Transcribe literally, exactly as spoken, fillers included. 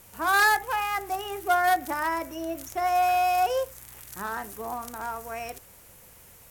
But when these words I did say, I'm gonna wait